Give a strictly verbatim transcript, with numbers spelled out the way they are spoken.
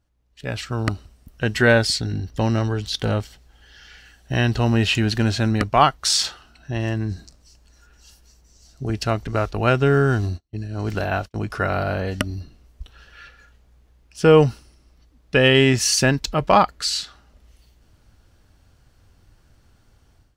She asked for address and phone number and stuff, and told me she was going to send me a box. And we talked about the weather, and you know, we laughed and we cried. And so they sent a box.